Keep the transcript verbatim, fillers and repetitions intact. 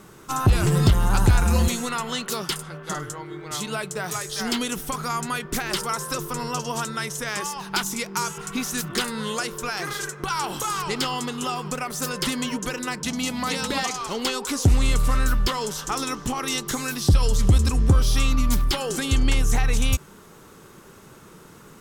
Yeah, I got it on me when I link her. She like that. She want me to fuck her, I might pass, but I still fell in love with her nice ass. I see an op, he see the gun in the light flash. Bow! They know I'm in love, but I'm still a demon. You better not give me a mic back. And we don't kiss when we in front of the bros. I let her party and come to the shows. She been through the worst, she ain't even fold. Then your man's had a hand.